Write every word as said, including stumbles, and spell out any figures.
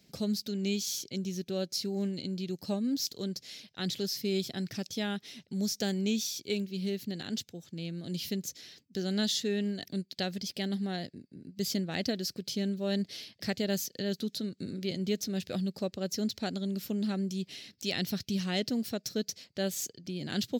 kommst du nicht in die Situation, in die du kommst, und anschlussfähig an Katja muss dann nicht irgendwie Hilfen in Anspruch nehmen. Und ich finde es besonders schön, und da würde ich gerne noch mal ein bisschen weiter diskutieren wollen, Katja, dass, dass du zum, wir in dir zum Beispiel auch eine Kooperationspartnerin gefunden haben, die, die einfach die Haltung vertritt, dass die Inanspruchnahme